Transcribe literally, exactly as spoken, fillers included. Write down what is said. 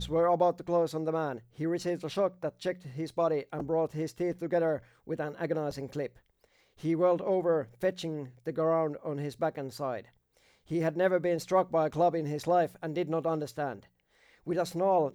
were about to close on the man, he received a shock that checked his body and brought his teeth together with an agonizing clip. He whirled over, fetching the ground on his back and side. He had never been struck by a club in his life and did not understand. With a snarl,